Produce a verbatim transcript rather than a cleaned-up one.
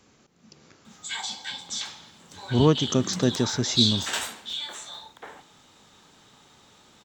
вроде как стать ассасином.